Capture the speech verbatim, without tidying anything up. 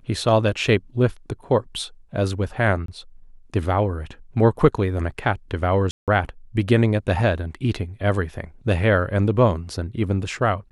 He saw that shape lift the corpse, as with hands, devour it, more quickly than a cat devours a rat, beginning at the head and eating everything, the hair and the bones and even the shroud.